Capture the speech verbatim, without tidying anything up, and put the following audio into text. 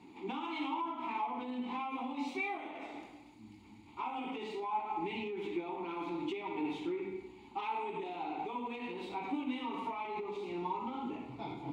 Not in our power, but in the power of the Holy Spirit. I learned this a lot many years ago when I was in the jail ministry. I would uh, go witness. I put them in on Friday, go see them on Monday.